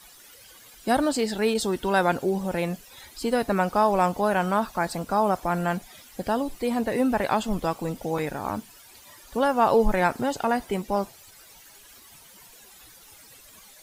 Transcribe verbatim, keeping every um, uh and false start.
Jarno siis riisui tulevan uhrin, sitoi tämän kaulaan koiran nahkaisen kaulapannan ja talutti häntä ympäri asuntoa kuin koiraa. Tulevaa uhria myös alettiin polt...